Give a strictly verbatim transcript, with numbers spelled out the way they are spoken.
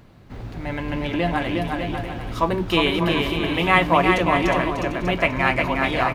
ทำไมมันมันมีเรื่องอะไรเรื่องอะไรเขาเป็นเกย์ที่มันมันไม่ง่ายพอที่จะมองจะไม่แต่งงานกับคนนี้หรอ